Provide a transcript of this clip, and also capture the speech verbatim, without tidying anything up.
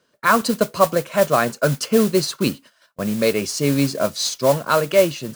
out of the public headlines until this week, when he made a series of strong allegations